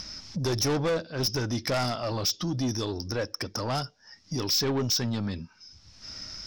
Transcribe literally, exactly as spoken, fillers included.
De jove es dedicà a l'estudi del dret català i al seu ensenyament.